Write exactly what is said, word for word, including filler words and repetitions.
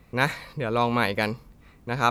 นะเดี๋ยวลองใหม่กันนะครับ